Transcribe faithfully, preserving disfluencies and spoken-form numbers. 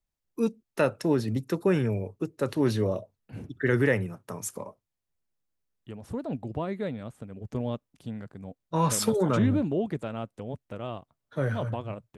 売った当時、ビットコインを売った当時はいくらぐらいになったんですか？いや、もうそれでもごばいぐらいになってたね、元の金額の。ああ、だからまあ、そうなんや。十分儲けたなって思ったら、まあ、はいはいはい。バカだっ